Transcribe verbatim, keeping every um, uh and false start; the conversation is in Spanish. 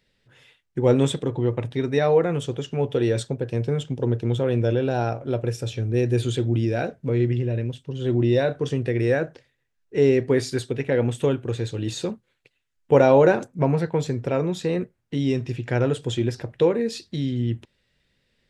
Igual no se preocupe, a partir de ahora nosotros como autoridades competentes nos comprometemos a brindarle la, la prestación de, de su seguridad. Voy- Vigilaremos por su seguridad, por su integridad, eh, pues después de que hagamos todo el proceso, ¿listo? Por ahora vamos a concentrarnos en identificar a los posibles captores y